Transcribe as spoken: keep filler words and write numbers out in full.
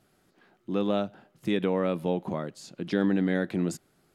Lilla Theodora Volkwartz, a German-American with